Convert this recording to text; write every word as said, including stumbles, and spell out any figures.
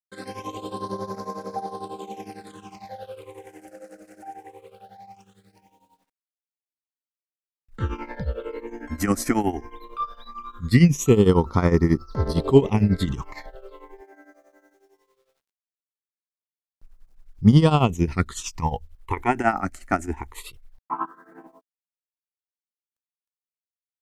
序章、人生を変える自己暗示力。ミヤーズ博士と高田昭和博士。